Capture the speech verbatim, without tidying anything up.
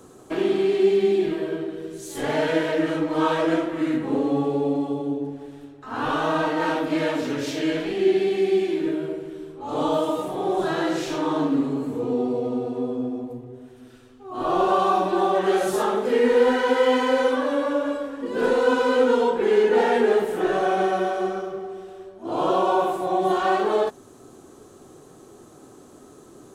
C'est le mois le plus beau, à la Vierge chérie, offrons un chant nouveau. Ornons le sanctuaire de nos plus belles fleurs, offrons à notre